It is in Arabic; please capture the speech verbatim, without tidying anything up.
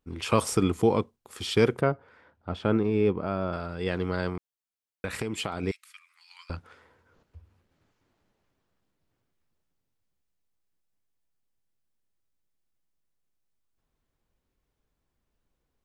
الشخص اللي فوقك في الشركة، عشان ايه يبقى يعني ما يرخمش عليك في الموضوع ده.